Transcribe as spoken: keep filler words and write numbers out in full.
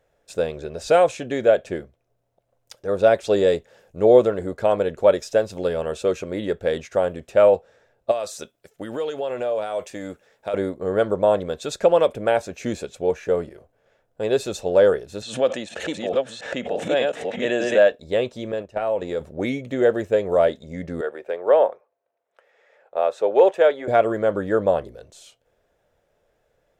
things. And the South should do that too. There was actually a Northerner who commented quite extensively on our social media page trying to tell us that if we really want to know how to how to remember monuments, just come on up to Massachusetts. We'll show you. I mean, this is hilarious. This is what these people, people think. It is that Yankee mentality of we do everything right, you do everything wrong. Uh, so we'll tell you how to remember your monuments.